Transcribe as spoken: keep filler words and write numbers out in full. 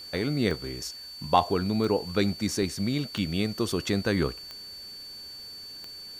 Israel Nieves, bajo el número veintiséis mil quinientos ochenta y ocho.